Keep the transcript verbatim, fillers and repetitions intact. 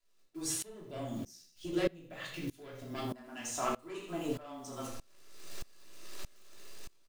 It was full of bones. He led me back and forth among them, and I saw a great many bones. And